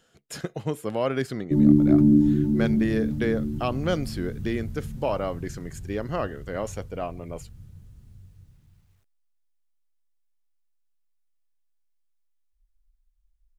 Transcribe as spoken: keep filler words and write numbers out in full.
Och så var det liksom inget mer med det. Men det, det används ju, det är inte bara av liksom extremhöger, utan jag har sett det användas